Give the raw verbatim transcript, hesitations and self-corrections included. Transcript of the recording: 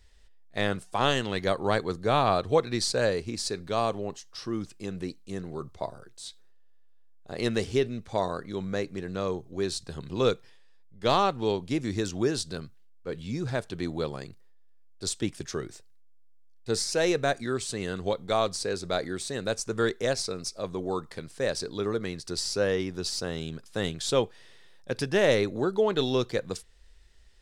and finally got right with God, what did he say? He said, God wants truth in the inward parts. Uh, in the hidden part, you'll make me to know wisdom. Look, God will give you his wisdom, but you have to be willing to speak the truth, to say about your sin what God says about your sin. That's the very essence of the word confess. It literally means to say the same thing. So uh, today, we're going to look at the